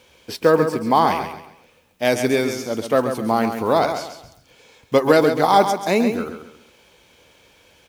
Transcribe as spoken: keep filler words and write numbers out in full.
disturbance of mind as it is a disturbance of mind for us, but rather God's anger